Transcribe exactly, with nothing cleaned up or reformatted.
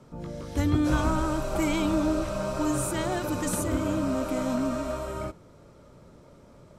Then nothing was ever the same again.